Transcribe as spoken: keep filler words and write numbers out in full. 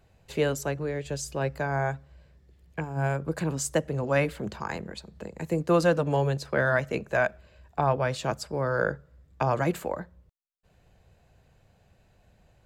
feels like we're just like uh, uh, we're kind of stepping away from time or something. I think those are the moments where I think that uh, Wide Shots were uh, right for.